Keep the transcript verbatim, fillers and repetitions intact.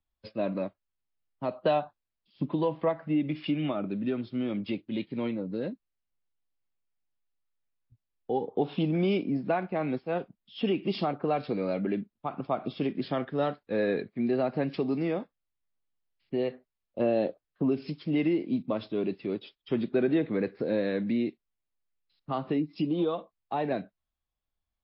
derslerde. Hatta School of Rock diye bir film vardı, biliyor musun bilmiyorum, Jack Black'in oynadığı. O, o filmi izlerken mesela sürekli şarkılar çalıyorlar. Böyle farklı farklı sürekli şarkılar e, filmde zaten çalınıyor. İşte e, klasikleri ilk başta öğretiyor. Ç- Çocuklara diyor ki böyle t- e, bir tahtayı siliyor. Aynen.